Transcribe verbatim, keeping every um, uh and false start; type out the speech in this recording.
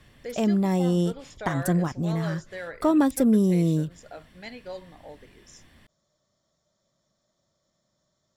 เอ็มในต่างจังหวัดเนี่ยนะคะก็มักจะมี